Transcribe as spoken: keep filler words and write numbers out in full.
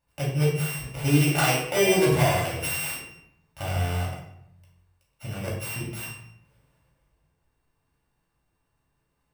admits bleeding out all the parties. Uh, you know, that's, it's